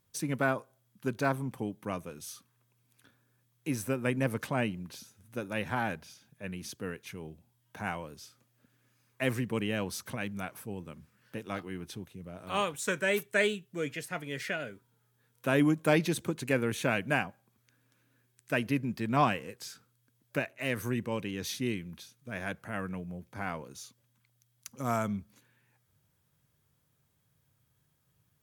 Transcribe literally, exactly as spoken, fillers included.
thing about the Davenport brothers is that they never claimed that they had any spiritual powers. Everybody else claimed that for them, a bit like we were talking about earlier. Oh, so they, they were just having a show. They would they just put together a show. Now, they didn't deny it, but everybody assumed they had paranormal powers. Um,